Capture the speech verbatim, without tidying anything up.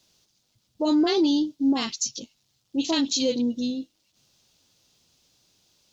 با منی مرتیکه. میفهم چی داری میگی؟